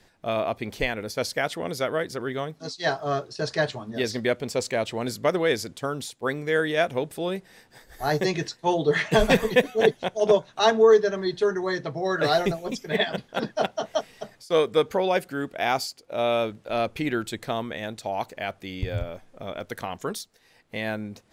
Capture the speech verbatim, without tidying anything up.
uh, up in Canada. Saskatchewan, is that right? Is that where you're going? That's, yeah, uh, Saskatchewan, yes. Yeah, it's going to be up in Saskatchewan. Is, by the way, has it turned spring there yet, hopefully? I think it's colder. Although I'm worried that I'm going to be turned away at the border. I don't know what's going to happen. So the pro-life group asked uh, uh, Peter to come and talk at the uh, uh, at the conference, and